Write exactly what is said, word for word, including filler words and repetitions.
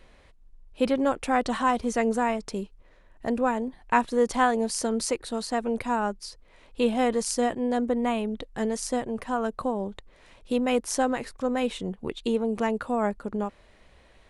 He did not try to hide his anxiety, and when, after the telling of some six or seven cards, he heard a certain number named and a certain colour called, he made some exclamation which even Glencora could not.